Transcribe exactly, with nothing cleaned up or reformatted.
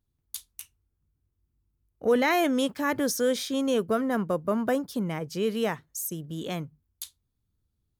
Olayemi Cardoso shi ne gwamnan Babban bankin Najeriya (C B N).